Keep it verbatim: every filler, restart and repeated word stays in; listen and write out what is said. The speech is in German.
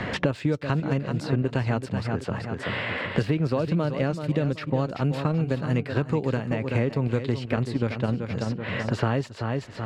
dafür kann ein entzündeter Herzmuskel sein. Deswegen sollte man erst wieder mit Sport anfangen, wenn eine Grippe oder eine Erkältung wirklich ganz überstanden ist. Das heißt,